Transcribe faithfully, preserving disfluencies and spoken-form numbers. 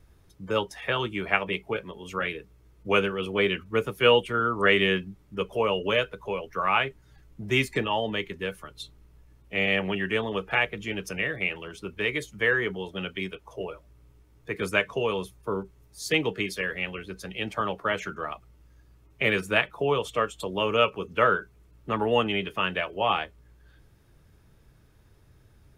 they'll tell you how the equipment was rated, whether it was weighted with a filter, rated the coil wet, the coil dry. These can all make a difference. And when you're dealing with package units and air handlers, the biggest variable is going to be the coil, because that coil is, for single piece air handlers, it's an internal pressure drop. And as that coil starts to load up with dirt, number one, you need to find out why.